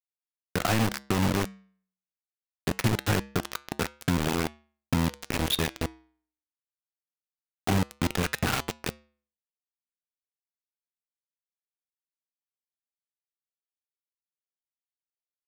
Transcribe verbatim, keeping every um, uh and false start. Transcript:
Einstunde der Kindheit im Sinn und wieder Knabe.